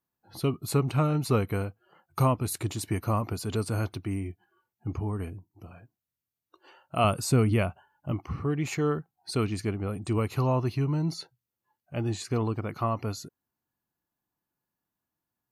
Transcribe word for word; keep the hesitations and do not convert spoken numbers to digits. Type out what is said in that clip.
So sometimes, like a, a compass could just be a compass. It doesn't have to be important. But uh, so yeah, I'm pretty sure Soji's gonna be like, "Do I kill all the humans?" And then she's gonna look at that compass.